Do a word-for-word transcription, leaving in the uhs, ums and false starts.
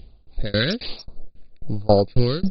Paris, Voltorb,